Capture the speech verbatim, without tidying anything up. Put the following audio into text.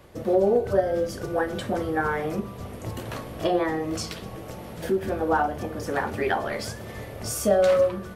Bowl was one twenty-nine, and Food from the Wild I think was around three dollars. So